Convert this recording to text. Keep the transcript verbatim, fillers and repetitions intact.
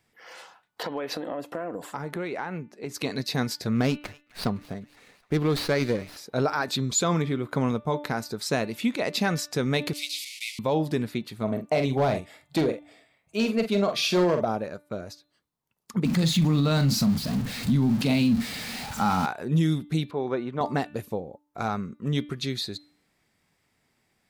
come away with something I was proud of. I agree, and it's getting a chance to make something. People who say this, actually, so many people who've come on the podcast have said, if you get a chance to make a feature film, involved in a feature film in any way, do it. Even if you're not sure about it at first. Because you will learn something. You will gain uh, new people that you've not met before, um, new producers.